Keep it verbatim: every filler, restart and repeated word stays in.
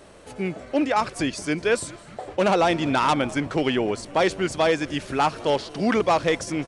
Um die achtzig sind es und allein die Namen sind kurios. Beispielsweise die Flachter Strudelbachhexen